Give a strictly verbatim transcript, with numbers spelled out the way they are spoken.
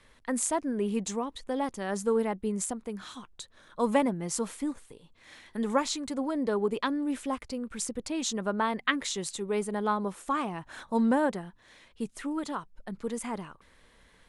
and suddenly he dropped the letter as though it had been something hot, or venomous, or filthy, and rushing to the window with the unreflecting precipitation of a man anxious to raise an alarm of fire or murder, he threw it up and put his head out.